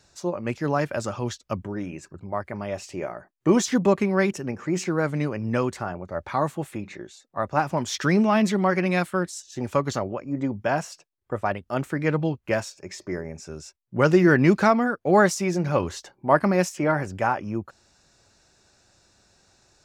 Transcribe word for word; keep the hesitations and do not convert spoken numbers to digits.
and make your life as a host a breeze with MarketMySTR. Boost your booking rates and increase your revenue in no time with our powerful features. Our platform streamlines your marketing efforts so you can focus on what you do best, providing unforgettable guest experiences. Whether you're a newcomer or a seasoned host, MarketMySTR has got you.